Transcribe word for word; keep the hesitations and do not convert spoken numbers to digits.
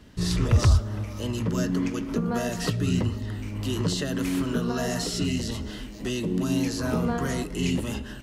Smith, any weather with the back speeding, getting cheddar from the last season. Big wins, I don't break even.